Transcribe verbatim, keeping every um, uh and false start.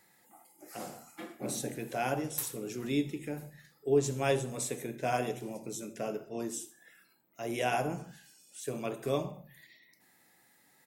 as secretárias, assessora jurídica. Hoje mais uma secretária que vão apresentar depois, a Yara, o seu Marcão.